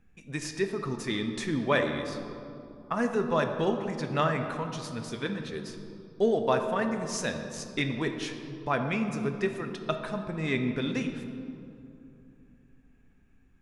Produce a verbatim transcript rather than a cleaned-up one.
this difficulty in two ways, either by boldly denying consciousness of images, or by finding a sense in which, by means of a different accompanying belief,